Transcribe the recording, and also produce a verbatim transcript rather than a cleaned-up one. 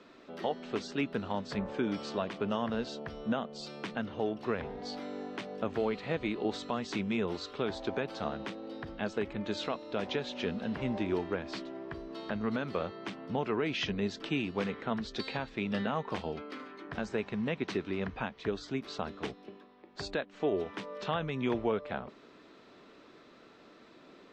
Opt for sleep-enhancing foods like bananas, nuts, and whole grains. Avoid heavy or spicy meals close to bedtime, as they can disrupt digestion and hinder your rest. And remember, moderation is key when it comes to caffeine and alcohol, as they can negatively impact your sleep cycle. Step four. Timing your workout.